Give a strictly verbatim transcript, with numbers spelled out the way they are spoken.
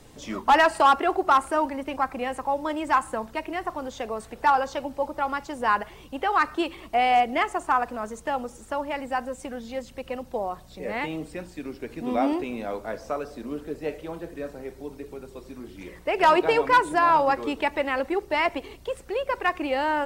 Tio. Olha só, a preocupação que ele tem com a criança, com a humanização, porque a criança quando chega ao hospital, ela chega um pouco traumatizada. Então aqui, é, nessa sala que nós estamos, são realizadas as cirurgias de pequeno porte, é, né? Tem um centro cirúrgico aqui do uhum. lado, tem as salas cirúrgicas e aqui é onde a criança repousa depois da sua cirurgia. Legal, é um e tem o casal aqui, que é a Penélope e o Pepe, que explica para a criança